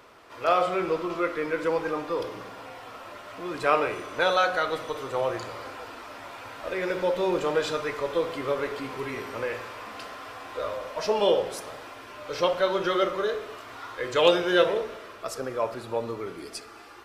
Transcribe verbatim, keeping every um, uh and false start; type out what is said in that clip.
না আসলে নতুন করে টেন্ডার জমা দিলাম তো, তুমি জানোই মেলা কাগজপত্র জমা দিতে হয়, আর এখানে কত জনের সাথে কত কিভাবে কি করি, মানে অসম্ভব অবস্থা। তো সব কাগজ জোগাড় করে এই জমা দিতে যাবো, আজকে নাকি অফিস বন্ধ করে দিয়েছে।